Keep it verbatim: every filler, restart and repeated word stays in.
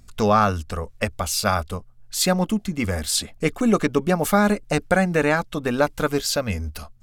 Tutto altro è passato. Siamo tutti diversi e quello che dobbiamo fare è prendere atto dell'attraversamento.